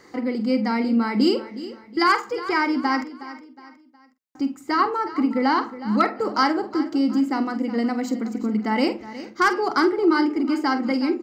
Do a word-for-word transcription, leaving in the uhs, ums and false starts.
ಗಳಿಗೆ ದಾಳಿ ಮಾಡಿ ಪ್ಲಾಸ್ಟಿಕ್ ಕ್ಯಾರಿ ಬ್ಯಾಗ್ ಸಾಮಗ್ರಿಗಳ ಒಟ್ಟು ಅರವತ್ತು ಕೆಜಿ ಸಾಮಗ್ರಿಗಳನ್ನು ವಶಪಡಿಸಿಕೊಂಡಿದ್ದಾರೆ ಹಾಗೂ ಅಂಗಡಿ ಮಾಲೀಕರಿಗೆ ಸಾವಿರದ